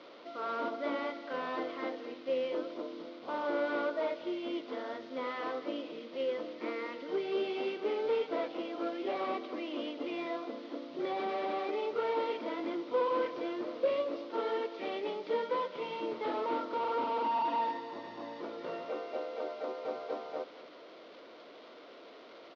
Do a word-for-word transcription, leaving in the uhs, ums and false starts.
all that God has revealed, all that he does now reveal, and we believe that he will yet reveal many great and important things pertaining to the kingdom of God.